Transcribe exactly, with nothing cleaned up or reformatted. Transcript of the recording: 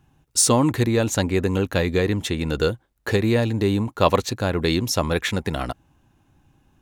Zone gharial സങ്കേതങ്ങൾ കൈകാര്യം ചെയ്യുന്നത് ഘരിയാലിന്റെയും കവർച്ചക്കാരുടെയും സംരക്ഷണത്തിനാണ്.